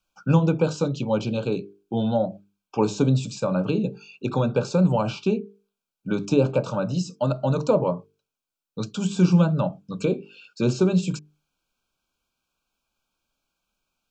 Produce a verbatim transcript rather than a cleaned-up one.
le nombre de personnes qui vont être générées au moment pour le sommet de succès en avril, et combien de personnes vont acheter le T R quatre-vingt-dix en, en octobre. Donc tout se joue maintenant. Okay, vous avez le sommet de succès.